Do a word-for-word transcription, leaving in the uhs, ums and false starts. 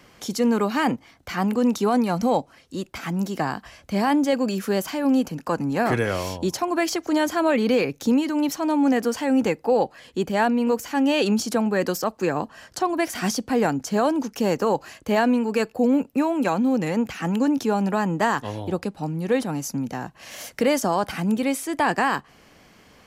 기준으로 한 단군기원연호, 이 단기가 대한제국 이후에 사용이 됐거든요. 그래요. 이 천구백십구 년 삼월 일일 기미독립선언문에도 사용이 됐고 이 대한민국 상해 임시정부에도 썼고요. 천구백사십팔 년 재헌국회에도 대한민국의 공용연호는 단군기원으로 한다. 어. 이렇게 법률을 정했습니다. 그래서 단기를 쓰다가